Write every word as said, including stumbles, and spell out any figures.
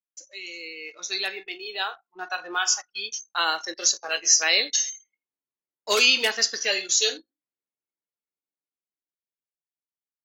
eh, os doy la bienvenida una tarde más aquí a Centro Separat Israel. Hoy me hace especial ilusión